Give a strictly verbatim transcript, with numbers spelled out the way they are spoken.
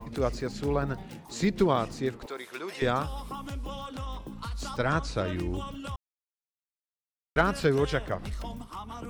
Situácie sú len situácie, v ktorých ľudia strácajú, strácajú očakávania.